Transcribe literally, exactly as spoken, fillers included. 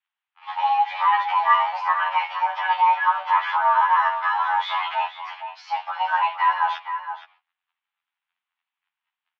Se puede conectar.